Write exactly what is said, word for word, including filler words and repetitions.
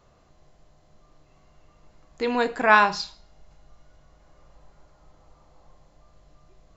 ты мой краш